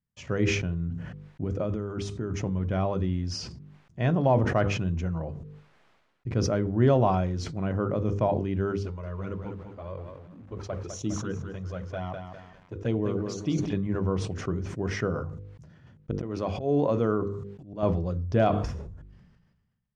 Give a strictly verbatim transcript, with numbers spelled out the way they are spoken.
demonstration with other spiritual modalities and the law of attraction in general. Because I realized when I heard other thought leaders and when I read a book, uh, books like The Secret and things like that, that they were steeped in universal truth for sure. But there was a whole other level, a depth